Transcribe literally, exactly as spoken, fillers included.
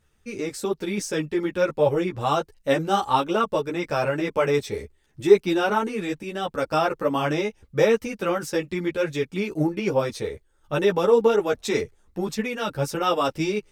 એકસો ત્રીસ સેન્ટીમીટર પહોળી ભાત એમના આગલા પગને કારણે પડે છે, જે કિનારાની રેતીના પ્રકાર પ્રમાણે બેથી ત્રણ સેન્ટીમીટર જેટલી ઊંડી હોય છે અને બરોબર વચ્ચે પૂંછડીના ઘસડાવાથી